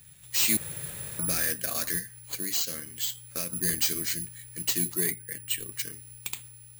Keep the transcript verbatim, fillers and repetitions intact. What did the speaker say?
She was by a daughter, three sons, five grandchildren, and two great-grandchildren.